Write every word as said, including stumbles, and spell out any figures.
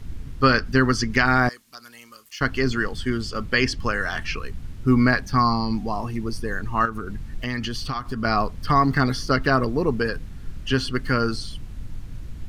but there was a guy by the name of Chuck Israels, who's a bass player actually, who met Tom while he was there in Harvard, and just talked about Tom kind of stuck out a little bit just because